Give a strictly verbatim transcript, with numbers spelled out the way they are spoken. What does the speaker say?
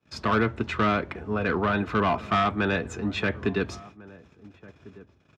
Start up the truck, let it run for about five minutes, and check the dips.